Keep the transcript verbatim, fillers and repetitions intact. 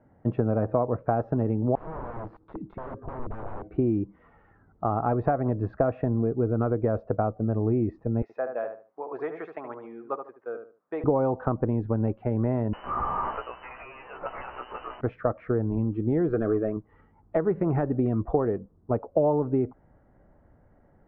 that I thought were fascinating. One is to, to your point about I P. Uh, I was having a discussion with, with another guest about the Middle East, and they said that what was interesting when you looked at the big oil companies when they came in, infrastructure and the engineers and everything, everything had to be imported, like all of the